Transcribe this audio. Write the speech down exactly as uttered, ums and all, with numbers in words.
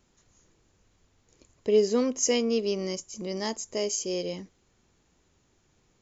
презумпция невиновности двенадцатая серия